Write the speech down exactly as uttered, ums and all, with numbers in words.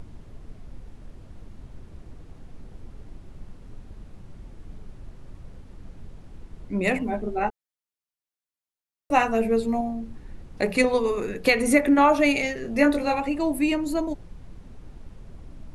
Mesmo, é verdade. Verdade, às vezes não. Aquilo quer dizer que nós, em- dentro da barriga, ouvíamos a música.